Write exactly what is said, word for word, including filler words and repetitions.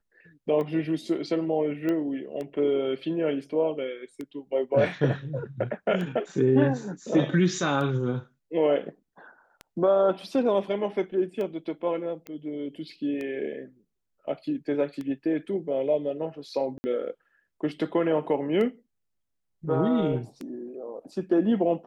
Donc, je joue se- seulement le jeu où on peut finir l'histoire et c'est tout. Bye bye. C'est, c'est plus sage. Ouais. Ben, tu sais, ça m'a vraiment fait plaisir de te parler un peu de tout ce qui est acti- tes activités et tout. Ben, là, maintenant, je semble euh, que je te connais encore mieux. Ben, Oui. si, si tu es libre, on